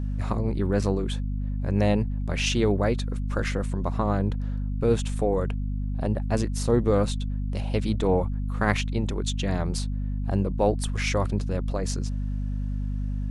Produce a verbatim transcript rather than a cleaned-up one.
He hung irresolute, and then, by sheer weight of pressure from behind, burst forward, and as it so burst, the heavy door crashed into its jambs, and the bolts were shot into their places.